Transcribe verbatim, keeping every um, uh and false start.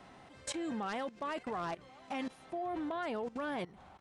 two-mile bike ride, and four-mile run.